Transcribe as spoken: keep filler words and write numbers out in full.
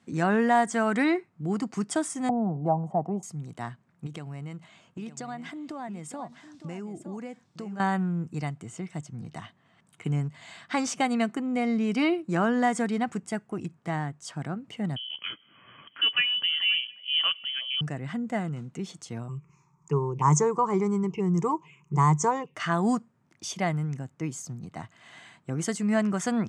열나절을 모두 붙여 쓰는 명사도 있습니다. 이 경우에는 일정한 한도 안에서 매우 오랫동안이란 뜻을 가집니다. 그는 한 시간이면 끝낼 일을 열나절이나 붙잡고 있다처럼 표현합니다. 뭔가를 한다는 뜻이죠. 또 나절과 관련 있는 표현으로 나절가웃이라는 것도 있습니다. 여기서 중요한 것은